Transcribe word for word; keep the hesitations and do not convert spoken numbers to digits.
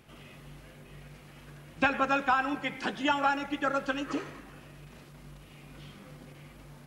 दल बदल कानून की धज्जियां उड़ाने की जरूरत नहीं थी।